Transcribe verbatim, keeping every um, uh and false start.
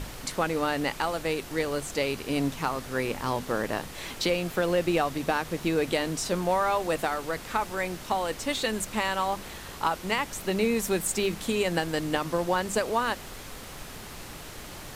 twenty-one Elevate Real Estate in Calgary, Alberta. Jane for Libby, I'll be back with you again tomorrow with our Recovering Politicians panel. Up next, the news with Steve Key, and then the number ones at one.